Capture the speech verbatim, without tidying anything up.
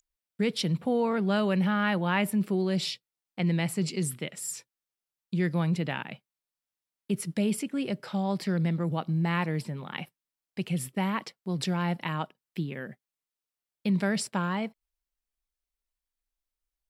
rich and poor, low and high, wise and foolish. And the message is this: you're going to die. It's basically a call to remember what matters in life, because that will drive out fear. In verse five,